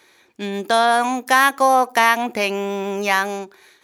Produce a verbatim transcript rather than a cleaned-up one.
唔當家個耕田人。